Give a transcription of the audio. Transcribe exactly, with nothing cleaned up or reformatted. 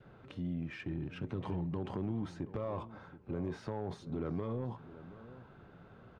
qui, chez chacun d'entre nous, sépare la naissance de la mort,